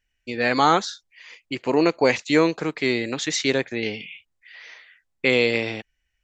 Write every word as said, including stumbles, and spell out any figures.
y demás, y por una cuestión, creo que, no sé si era de, eh,